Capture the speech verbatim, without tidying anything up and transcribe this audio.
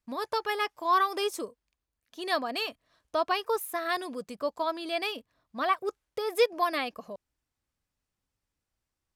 म तपाईँलाई कराउँदैछु किनभने तपाईँको सहानुभूतिको कमीले नै मलाई उत्तेजित बनाएको हो।